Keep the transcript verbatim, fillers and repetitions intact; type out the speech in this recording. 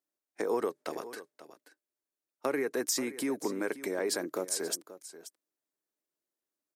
He odottavat. Harriet etsii kiukun merkkejä isän katseesta.